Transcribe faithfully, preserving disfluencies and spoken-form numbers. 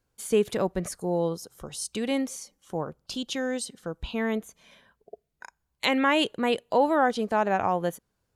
safe to open schools for students, for teachers, for parents. And my my overarching thought about all this,